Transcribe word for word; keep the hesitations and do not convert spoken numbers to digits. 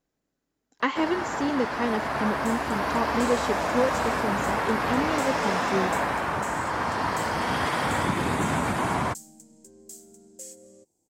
I haven't seen the kind of commitment from top leadership towards the concept in any other country.